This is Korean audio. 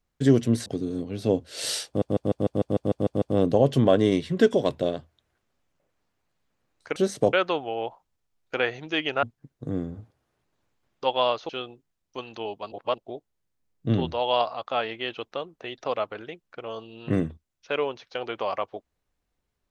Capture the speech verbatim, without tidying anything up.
가지고 좀 쓰거든. 그래서 어, 너가 좀 많이 힘들 것 같다. 그- 스트레스 받. 그래도 뭐, 그래, 힘들긴 하. 응, 너가 소준 분도 많- 많고, 또 응, 너가 아까 얘기해줬던 데이터 라벨링? 그런 응, 새로운 직장들도 알아보고,